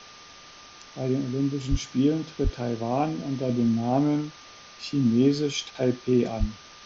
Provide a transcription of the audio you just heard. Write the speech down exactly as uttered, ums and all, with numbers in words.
Bei den Olympischen Spielen tritt Taiwan unter dem Namen „Chinesisch Taipeh“ an.